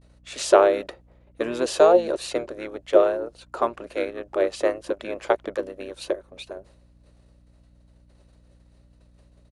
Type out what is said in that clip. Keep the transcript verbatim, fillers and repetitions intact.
She sighed. It was a sigh of sympathy with Giles, complicated by a sense of the intractability of circumstance.